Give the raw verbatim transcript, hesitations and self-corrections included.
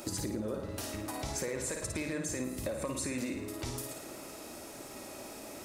sales experience in F M C G